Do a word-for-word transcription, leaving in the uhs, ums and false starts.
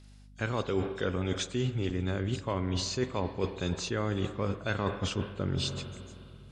Äratõukel on üks tehniline viga, mis segab potentsiaali ärakasutamist.